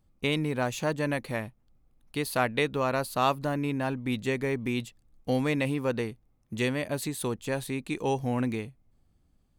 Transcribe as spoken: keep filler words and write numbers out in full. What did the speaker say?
ਇਹ ਨਿਰਾਸ਼ਾਜਨਕ ਹੈ ਕਿ ਸਾਡੇ ਦੁਆਰਾ ਸਾਵਧਾਨੀ ਨਾਲ ਬੀਜੇ ਗਏ ਬੀਜ ਉਵੇਂ ਨਹੀਂ ਵਧੇ ਜਿਵੇਂ ਅਸੀਂ ਸੋਚਿਆ ਸੀ ਕਿ ਉਹ ਹੋਣਗੇ।